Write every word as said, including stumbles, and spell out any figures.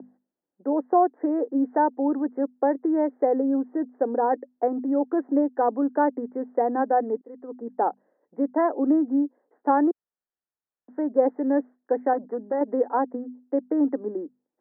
दो सौ छह ईसा पूर्व च परतियै सेल्यूसिड सम्राट एंटियोकस ने काबुल घाटी च सैना दा नेतृत्व कीता, जित्थै उ'नेंगी स्थानी फेगेसिनस कशा जुद्धै दे हाथी ते भेंट मिली।